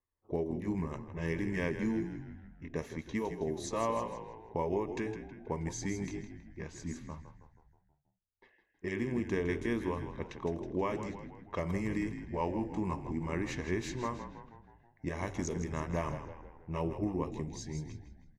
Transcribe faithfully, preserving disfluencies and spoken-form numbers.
kwa ujumla, na elimu ya juu itafikiwa kwa usawa kwa wote kwa misingi ya sifa. Elimu itaelekezwa katika ukuaji kamili wa utu na kuimarisha heshima ya haki za binadamu na uhuru wa kimsingi.